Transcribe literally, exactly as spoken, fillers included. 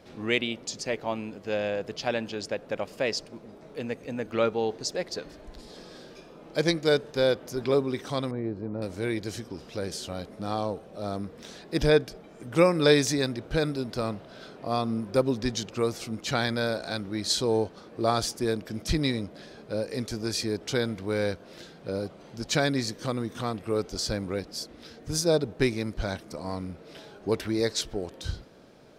ready to take on the, the challenges that, that are faced in the, in the global perspective? I think that, that the global economy is in a very difficult place right now. Um, it had grown lazy and dependent on, on double-digit growth from China, and we saw last year and continuing uh, into this year trend where uh, the Chinese economy can't grow at the same rates. This has had a big impact on what we export